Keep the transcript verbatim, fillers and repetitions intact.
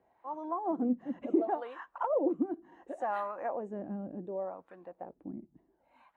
all along. Lovely. Oh, so it was a, a door opened at that point.